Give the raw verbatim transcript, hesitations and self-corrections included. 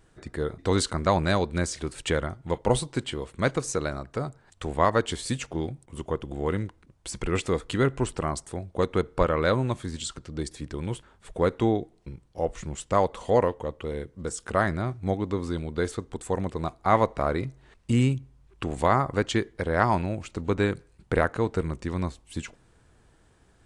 Този скандал не е от днес или от вчера. Въпросът е, че в метавселената това вече всичко, за което говорим, се превръща в киберпространство, което е паралелно на физическата действителност, в което общността от хора, която е безкрайна, могат да взаимодействат под формата на аватари и това вече реално ще бъде пряка алтернатива на всичко.